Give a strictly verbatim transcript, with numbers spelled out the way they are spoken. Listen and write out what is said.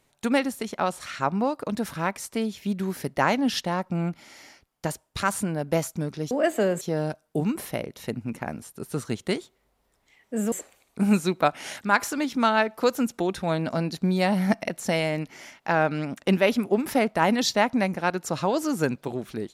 Du meldest dich aus Hamburg und du fragst dich, wie du für deine Stärken das passende, bestmögliche so ist es. Umfeld finden kannst. Ist das richtig? So. Super. Magst du mich mal kurz ins Boot holen und mir erzählen, ähm, in welchem Umfeld deine Stärken denn gerade zu Hause sind beruflich?